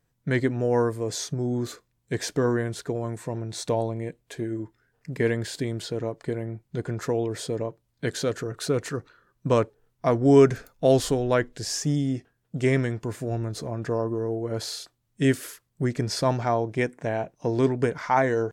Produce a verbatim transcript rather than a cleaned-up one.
make it more of a smooth experience going from installing it to getting Steam set up, getting the controller set up, et cetera, et cetera. But I would also like to see gaming performance on Draugr O S if we can somehow get that a little bit higher